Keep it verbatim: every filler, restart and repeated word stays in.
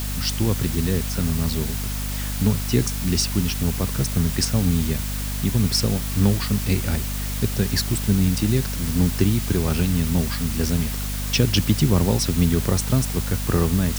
что определяет цену на золото. Но текст для сегодняшнего подкаста написал не я. Его написал Notion эй ай. Это искусственный интеллект внутри приложения Notion для заметок. чат джи пи ти ворвался в медиапространство как прорывная